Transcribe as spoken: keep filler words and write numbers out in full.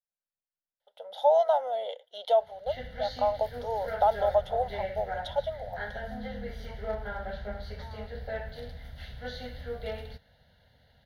좀 서운함을 잊어보는 약간 것도 난 너가 좋은 방법을 찾은 것 같아.